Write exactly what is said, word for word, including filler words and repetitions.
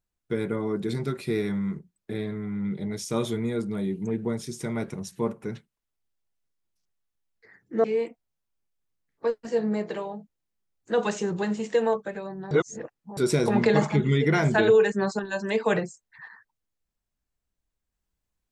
pero yo siento que mm, en, en Estados Unidos no hay muy buen sistema de transporte. No sé, pues el metro, no, pues sí es buen sistema, pero no Pero, sé, o sea, es como que las porque es muy condiciones grande. salubres no son las mejores.